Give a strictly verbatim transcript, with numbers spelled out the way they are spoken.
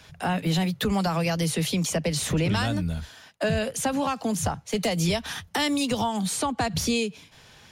Euh, et j'invite tout le monde à regarder ce film qui s'appelle Suleiman. Euh, ça vous raconte ça, c'est-à-dire un migrant sans papier